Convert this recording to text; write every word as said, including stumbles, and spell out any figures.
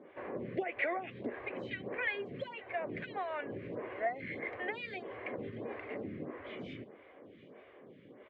Wake her up! Mitchell, please, wake up, come on! Lily!